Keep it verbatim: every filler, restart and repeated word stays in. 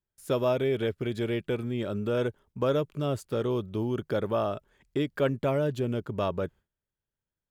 સવારે રેફ્રિજરેટરની અંદર બરફના સ્તરો દૂર કરવા એ કંટાળાજનક બાબત